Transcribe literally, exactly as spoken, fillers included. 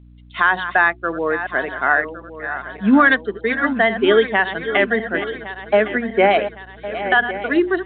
cashback rewards credit card. You earn up to three percent daily cash on every purchase, every day. That's three percent